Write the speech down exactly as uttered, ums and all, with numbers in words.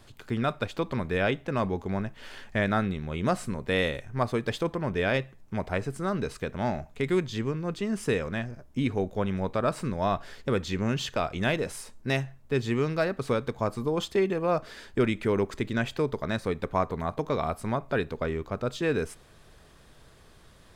きっかけになった人との出会いってのは僕もね、えー、何人もいますので、まあそういった人との出会いも大切なんですけども、結局自分の人生をね、いい方向にもたらすのはやっぱ自分しかいないですね。で、自分がやっぱそうやって活動していれば、より協力的な人とかね、そういったパートナーとかが集まったりとかいう形でです